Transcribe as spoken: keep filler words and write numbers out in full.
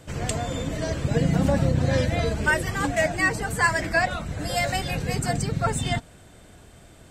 माझं नाव प्रज्ञा अशोक सावरकर, मी M A लिटरेचरची first year